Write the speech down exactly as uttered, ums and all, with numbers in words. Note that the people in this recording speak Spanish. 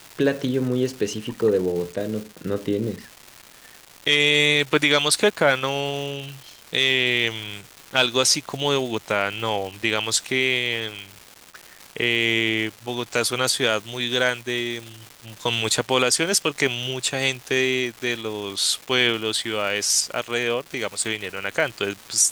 platillo muy específico de Bogotá no, no tienes. Eh, pues digamos que acá no, em, algo así como de Bogotá, no, digamos que eh, Bogotá es una ciudad muy grande, mm, con mucha población, es porque mucha gente de, de los pueblos, ciudades alrededor, digamos, se vinieron acá, entonces pues,